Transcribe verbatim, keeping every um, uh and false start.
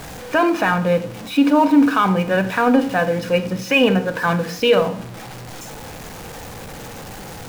Dumbfounded, she told him calmly that a pound of feathers weighed the same as a pound of steel.